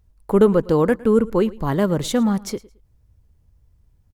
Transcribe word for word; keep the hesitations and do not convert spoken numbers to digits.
குடும்பத்தோட டூர் போய் பல வருஷம் ஆச்சு.